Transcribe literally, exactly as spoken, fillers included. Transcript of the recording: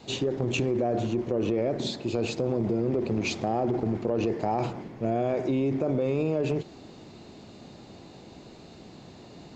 a continuidade de projetos que já estão andando aqui no estado, como o Projecar, né? E também a gente